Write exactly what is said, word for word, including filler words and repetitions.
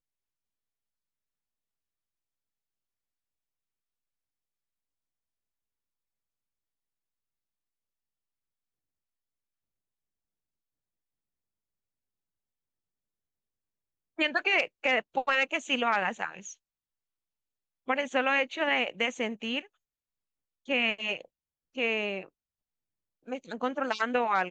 Siento que, que puede que sí lo haga, ¿sabes? Por eso lo hecho de, de sentir que, que me están controlando o algo.